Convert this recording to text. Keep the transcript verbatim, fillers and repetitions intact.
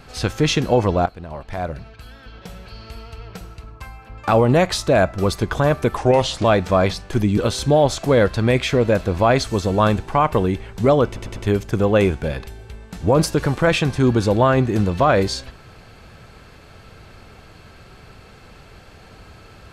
sufficient overlap in our pattern. Our next step was to clamp the cross-slide vise to the a small square to make sure that the vise was aligned properly relative to the lathe bed. Once the compression tube is aligned in the vise,